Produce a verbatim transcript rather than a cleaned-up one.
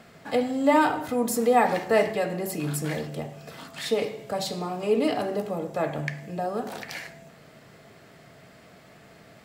എല്ലാ ഫ്രൂട്ട്സിൻ്റെയും അകത്തായിരിക്കും അതിൻ്റെ സീഡ്സ് ഉണ്ടായിരിക്കുക. പക്ഷേ കശുമാങ്ങയിൽ അതിൻ്റെ പുറത്താട്ടോ ഉണ്ടാവുക.